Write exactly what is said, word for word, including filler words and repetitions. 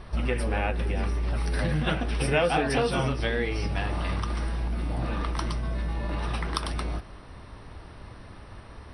He gets mad again. So that was a, was a very mad game.